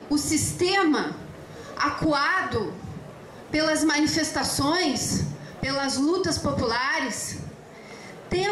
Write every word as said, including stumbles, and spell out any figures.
o sistema acuado pelas manifestações, pelas lutas populares,